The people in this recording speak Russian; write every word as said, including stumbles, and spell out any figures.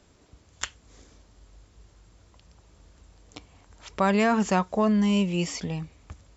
в полях законные висли